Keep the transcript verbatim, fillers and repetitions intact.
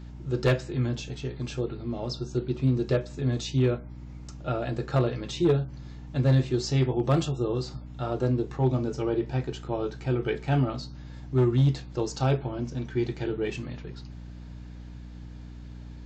the depth image. Actually I can show it with a mouse, with the, between the depth image here uh, and the color image here. And then if you save a whole bunch of those, uh, then the program that's already packaged called Calibrate Cameras will read those tie points and create a calibration matrix.